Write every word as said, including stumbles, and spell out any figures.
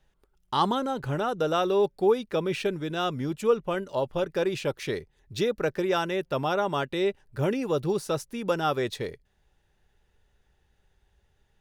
આમાંના ઘણા દલાલો કોઈ કમિશન વિના મ્યુચ્યુઅલ ફંડ ઓફર કરી શકશે, જે પ્રક્રિયાને તમારા માટે ઘણી વધુ સસ્તી બનાવે છે.